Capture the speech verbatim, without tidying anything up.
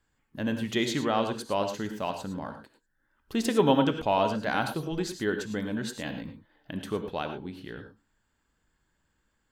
and then through J C Ryle's expository thoughts on Mark. Please take a moment to pause and to ask the Holy Spirit to bring understanding and to apply what we hear.